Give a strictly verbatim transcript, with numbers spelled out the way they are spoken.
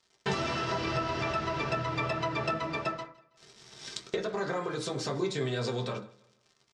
Это программа «Лицом к событию». Меня зовут Артем.